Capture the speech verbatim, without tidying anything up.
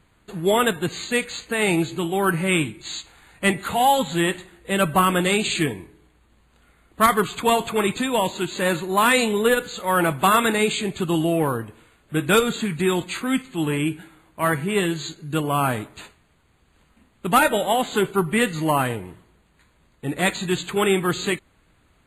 one of the six things the Lord hates and calls it an abomination. Proverbs twelve twenty-two also says, lying lips are an abomination to the Lord, but those who deal truthfully are His delight. The Bible also forbids lying. In Exodus twenty and verse six,